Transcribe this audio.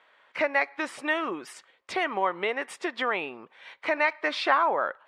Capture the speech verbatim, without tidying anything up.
Connect the snooze, ten more minutes to dream. Connect the shower,